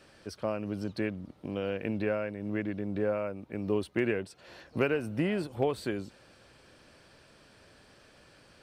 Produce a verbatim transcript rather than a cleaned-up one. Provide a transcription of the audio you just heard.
Genghis Khan visited uh, India and invaded India in, in those periods, whereas these horses